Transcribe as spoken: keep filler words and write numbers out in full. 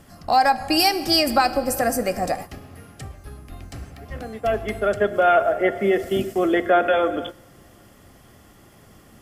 और अब पीएम की इस बात को किस तरह से देखा जाए? नंदिता, जिस तरह से एस सी एस टी को लेकर